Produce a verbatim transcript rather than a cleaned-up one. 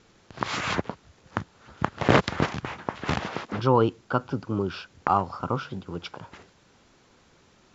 джой как ты думаешь ал хорошая девочка